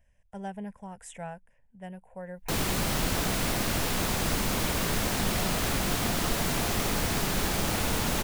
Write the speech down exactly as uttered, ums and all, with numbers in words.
Eleven o'clock struck, then a quarter past.